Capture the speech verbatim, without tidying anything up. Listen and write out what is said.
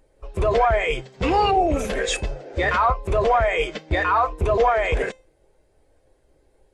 the way. Move! Get out the way. Get out the way.